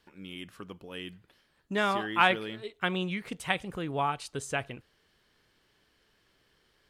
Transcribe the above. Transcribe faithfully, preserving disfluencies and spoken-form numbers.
need for the Blade no, series, I, really. I mean, you could technically watch the second